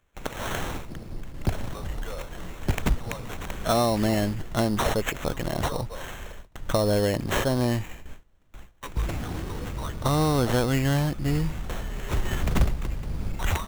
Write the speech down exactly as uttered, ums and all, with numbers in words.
Oh man, I'm such a fucking asshole. Call that right in the center. Oh, is that where you're at, dude?